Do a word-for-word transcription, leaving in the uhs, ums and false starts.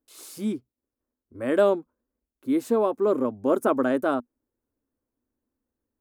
शी! Madam, Keshav आपलो rubber चाबडायता.